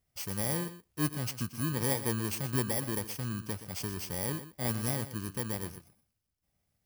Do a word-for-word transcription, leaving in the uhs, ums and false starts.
L'arsenal et constitue une réorganisation globale de l'action militaire française au Sahel en lien avec les États de la région.